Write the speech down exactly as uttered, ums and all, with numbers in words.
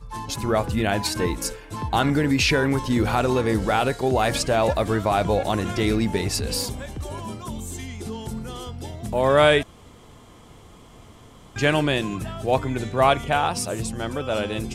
throughout the United States. I'm going to be sharing with you how to live a radical lifestyle of revival on a daily basis. All right. Gentlemen, welcome to the broadcast. I just remembered that I didn't